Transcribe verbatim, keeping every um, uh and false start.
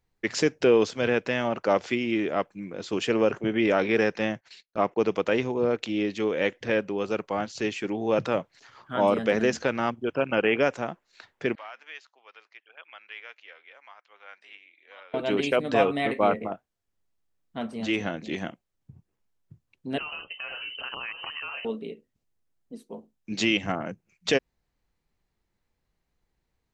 विकसित उसमें रहते हैं और काफी आप सोशल वर्क में भी आगे रहते हैं। तो आपको तो पता ही होगा कि ये जो एक्ट है दो हज़ार पाँच से शुरू हुआ था। हाँ जी, और हाँ जी, हाँ पहले जी। इसका नाम जो था नरेगा था, फिर बाद में इसको बदल के जो है मनरेगा किया गया। महात्मा गांधी महात्मा अ, जो गांधी इसमें शब्द है बाद में उसमें ऐड किया गया। महात्मा। हाँ जी, हाँ जी जी, हाँ, जी हाँ। नहीं बोल दिए इसको। जी हाँ।